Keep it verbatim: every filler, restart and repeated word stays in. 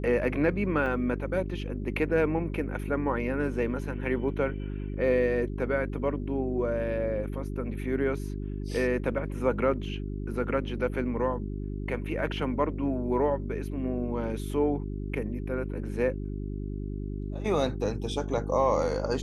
آه، اجنبي ما ما تابعتش قد كده، ممكن افلام معينه زي مثلا هاري بوتر. آه، تابعت برضو فاست اند فيوريوس. تابعت ذا جراج. ذا جراج ده فيلم رعب، كان فيه اكشن برضو ورعب، اسمه سو، كان ليه تلات اجزاء. ايوه، انت انت شكلك اه